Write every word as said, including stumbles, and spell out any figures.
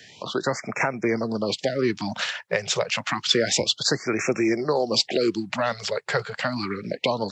which often can be among the most valuable intellectual property assets, particularly for the enormous global brands like Coca-Cola and McDonald's.